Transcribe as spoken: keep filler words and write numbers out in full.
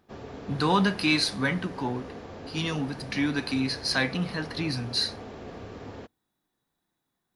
Though the case went to court, Kinu withdrew the case citing health reasons.